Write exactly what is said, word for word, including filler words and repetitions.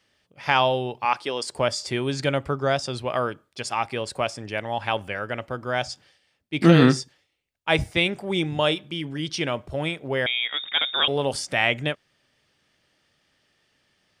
how Oculus Quest two is going to progress as well, or just Oculus Quest in general, how they're going to progress. Because mm-hmm. I think we might be reaching a point where it's a little stagnant.